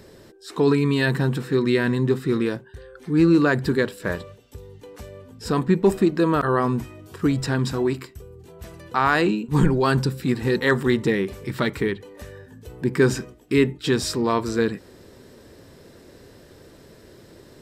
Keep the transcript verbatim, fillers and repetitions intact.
Scolemia, acantophilia, and endophilia really like to get fed. Some people feed them around three times a week. I would want to feed it every day if I could, because it just loves it.